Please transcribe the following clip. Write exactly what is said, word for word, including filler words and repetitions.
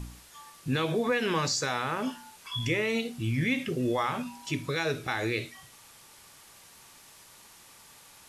Dans le gouvernement, ça, il y a huit rois qui pral paraître.